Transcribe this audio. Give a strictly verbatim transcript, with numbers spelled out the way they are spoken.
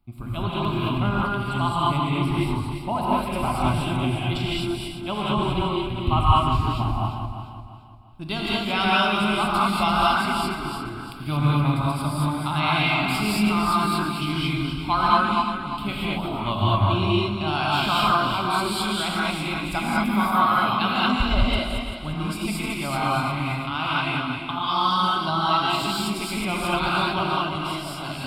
For eligibility terms, responsibilities, points specified issues, eligibility, depositors, the daily download is brought to you by Joe Moon. I am seeing concerts you party, kick of being sharp, house, stressing, something from when these tickets go out, and I am online, as soon as tickets go out.